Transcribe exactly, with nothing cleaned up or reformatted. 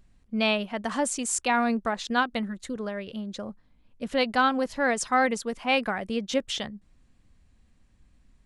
Nay, had the hussey's scouring brush not been her tutelary angel, if it had gone with her as hard as with Hagar, the Egyptian.